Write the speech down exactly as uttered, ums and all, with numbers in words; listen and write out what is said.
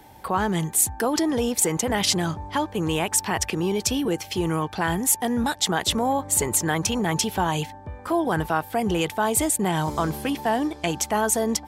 Requirements. Golden Leaves International, helping the expat community with funeral plans and much, much more since nineteen ninety-five. Call one of our friendly advisors now on free phone eight thousand,